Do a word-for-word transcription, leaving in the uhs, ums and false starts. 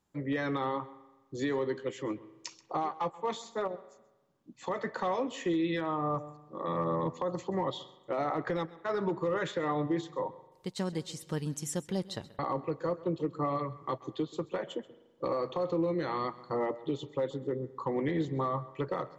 în Viena ziua de Crăciun. A, a fost uh, foarte cald și uh, uh, foarte frumos. Uh, când am plecat în București era un disco. De ce au decis părinții să plece? Au plecat pentru că a putut să plece. Uh, toată lumea care a putut să plece din comunism a plecat.